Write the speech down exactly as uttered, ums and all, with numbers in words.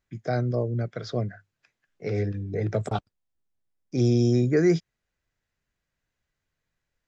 pitando a una persona, el, el papá. Y yo dije,